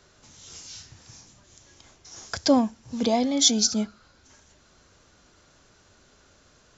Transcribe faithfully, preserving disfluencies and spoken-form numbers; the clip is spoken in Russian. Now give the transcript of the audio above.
кто в реальной жизни